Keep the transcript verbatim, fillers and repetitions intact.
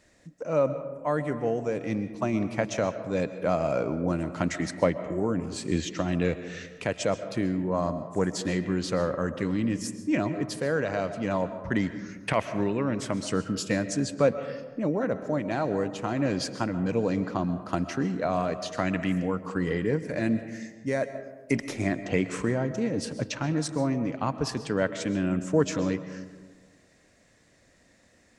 Uh, arguable that in playing catch up, that uh, when a country is quite poor and is, is trying to catch up to um, what its neighbors are, are doing, it's, you know, it's fair to have, you know, a pretty tough ruler in some circumstances. But, you know, we're at a point now where China is kind of middle income country. Uh, it's trying to be more creative, and yet it can't take free ideas. Uh, China's going the opposite direction, and unfortunately,